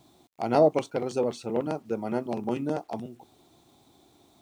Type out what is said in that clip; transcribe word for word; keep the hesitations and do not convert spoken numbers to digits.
Anava pels carrers de Barcelona demanant almoina amb un cotxe.